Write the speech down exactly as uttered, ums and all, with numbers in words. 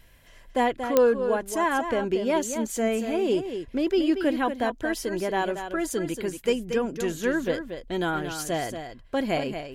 that could WhatsApp M B S and say, hey, maybe you could help that person get out of prison because they don't deserve it, Minaj said. But hey,